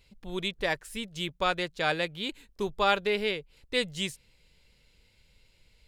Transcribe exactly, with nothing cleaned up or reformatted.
पूरी टैक्सी जीपा दे चालक गी तुप्पा 'रदे हे ते जिस